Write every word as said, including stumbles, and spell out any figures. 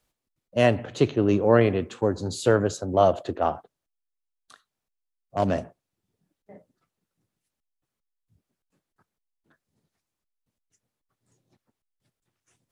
and particularly oriented towards in service and love to God. Amen.